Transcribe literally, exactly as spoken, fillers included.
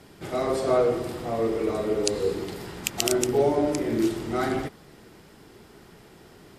I am born in nineteen